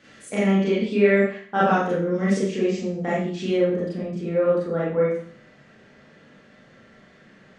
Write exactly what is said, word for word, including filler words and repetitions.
And I did hear about the rumor situation that he cheated with the twenty-two-year-old who, like, worked